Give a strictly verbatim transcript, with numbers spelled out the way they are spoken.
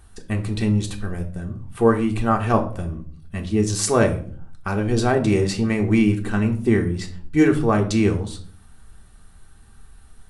and continues to permit them, for he cannot help them, and he is a slave. Out of his ideas he may weave cunning theories, beautiful ideals,